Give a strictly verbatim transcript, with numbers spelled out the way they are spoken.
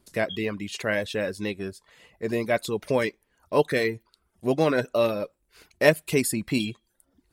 goddamn these trash ass niggas, and then got to a point, okay, we're going to uh, F K C P,